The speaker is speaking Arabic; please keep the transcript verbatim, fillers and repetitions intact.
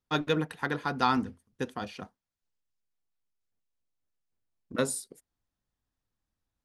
تجيب لك الحاجة لحد عندك تدفع الشحن بس.